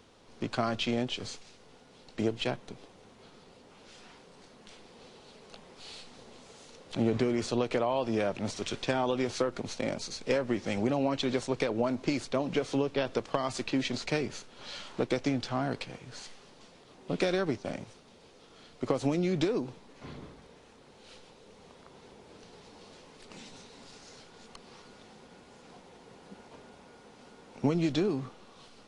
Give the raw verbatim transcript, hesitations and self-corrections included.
Be conscientious. Be objective. And your duty is to look at all the evidence, the totality of circumstances, everything. We don't want you to just look at one piece. Don't just look at the prosecution's case. Look at the entire case. Look at everything. Because when you do, when you do,